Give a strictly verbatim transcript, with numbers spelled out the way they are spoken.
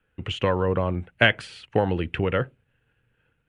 Superstar wrote on X, formerly Twitter.